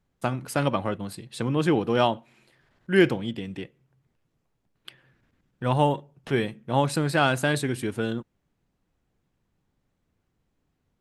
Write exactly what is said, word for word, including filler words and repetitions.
三三个板块的东西，什么东西我都要略懂一点点。然后对，然后剩下三十个学分